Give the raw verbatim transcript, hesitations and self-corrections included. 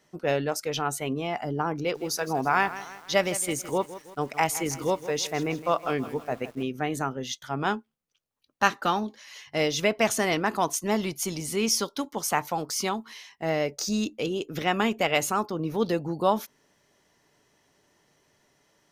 lorsque j'enseignais l'anglais au secondaire, j'avais six groupes. Donc, à six groupes, je ne fais même pas un groupe avec mes vingt enregistrements. Par contre, euh, je vais personnellement continuer à l'utiliser, surtout pour sa fonction euh, qui est vraiment intéressante au niveau de Google